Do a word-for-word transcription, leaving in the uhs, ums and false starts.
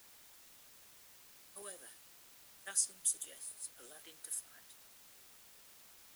However, Qasim suggests Aladdin to fight.